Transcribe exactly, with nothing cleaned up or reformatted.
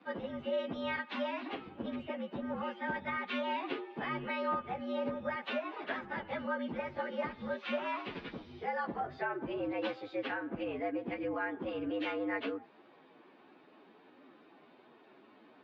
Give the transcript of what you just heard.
दिन के नहीं आती है इन से भी तुम हो सौदाती है बाद में on fait bien nous glacer basta per moi mi blesse oli atmosphère de la pop champagne yeah she she champagne let me tell you one thing me na in a do